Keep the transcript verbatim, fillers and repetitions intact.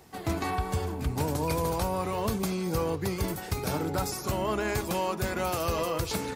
ما را میابیم در دستان قادرش،